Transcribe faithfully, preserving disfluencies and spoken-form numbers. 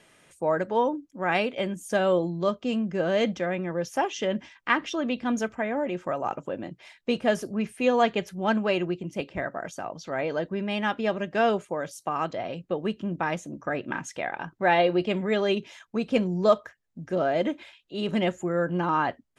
affordable, right? And so looking good during a recession actually becomes a priority for a lot of women, because we feel like it's one way that we can take care of ourselves, right? Like we may not be able to go for a spa day, but we can buy some great mascara, right? We can really, we can look good, even if we're not